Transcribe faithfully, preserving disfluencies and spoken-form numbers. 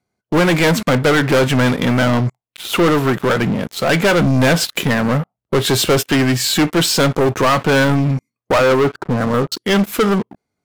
went against my better judgment, and now I'm sort of regretting it. So I got a Nest camera, which is supposed to be these super simple drop-in wireless cameras, and for the